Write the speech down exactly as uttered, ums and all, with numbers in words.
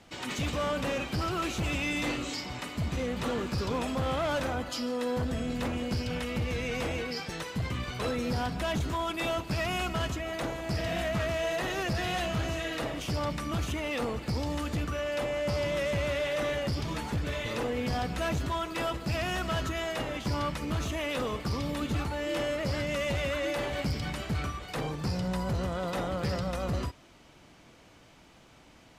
জীবনের খুশি দেব তোমার আঁচলে, ওই আকাশ মনেও প্রেম আছে, স্বপ্ন সেও খুঁজবে, ওই আকাশ মনেও প্রেম আছে, স্বপ্ন সেও খুঁজবে।